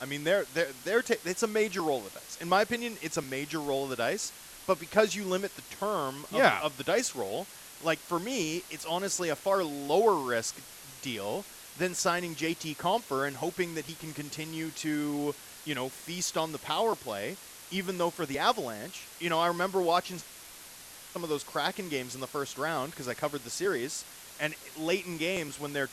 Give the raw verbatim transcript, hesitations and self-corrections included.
I mean, they're they're they're ta- it's a major roll of the dice. In my opinion, it's a major roll of the dice. But because you limit the term of, yeah. of the dice roll, like for me, it's honestly a far lower risk deal than signing J T Compher and hoping that he can continue to, you know, feast on the power play. Even though for the Avalanche, you know, I remember watching some of those Kraken games in the first round because I covered the series, and late in games when they're